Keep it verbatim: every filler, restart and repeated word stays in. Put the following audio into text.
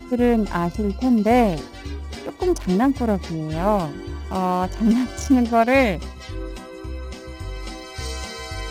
실은 아실 텐데 쪼끔 장난꾸러기예요. 어 장난치는 거를